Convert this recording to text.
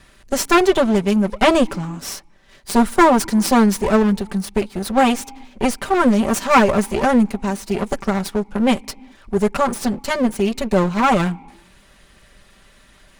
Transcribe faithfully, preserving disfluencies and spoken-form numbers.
The standard of living of any class, so far as concerns the element of conspicuous waste, is commonly as high as the earning capacity of the class will permit, with a constant tendency to go higher.